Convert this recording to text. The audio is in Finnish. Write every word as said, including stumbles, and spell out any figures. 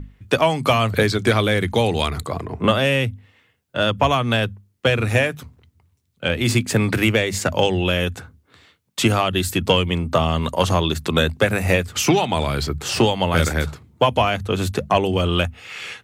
onkaan. Ei se nyt ihan leirikoulu ainakaan ole. No ei. Palanneet perheet, Isiksen riveissä olleet, jihadistitoimintaan osallistuneet perheet. Suomalaiset, Suomalaiset perheet. Vapaaehtoisesti alueelle